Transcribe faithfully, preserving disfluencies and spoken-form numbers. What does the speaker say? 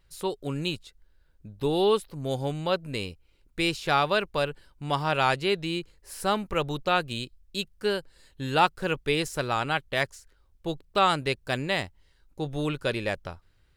सौ उन्नी च, दोस्त मोहम्मद ने पेशावर पर महाराजे दी संप्रभुता गी इक लक्ख रपेऽ सलाना टैक्स भुगतान दे कन्नै कबूल करी लैता।